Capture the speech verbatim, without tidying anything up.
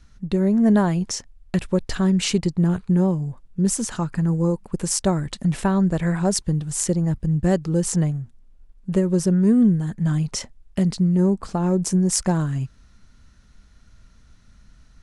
During the night, at what time she did not know, Missus Hawken awoke with a start and found that her husband was sitting up in bed listening. There was a moon that night, and no clouds in the sky.